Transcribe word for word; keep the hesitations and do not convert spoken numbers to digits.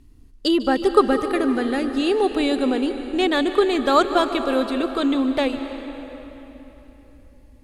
ఈ బతుకు బతకడం వల్ల ఏం ఉపయోగమని నేను అనుకునే దౌర్భాగ్యపు రోజులు కొన్ని ఉంటాయి.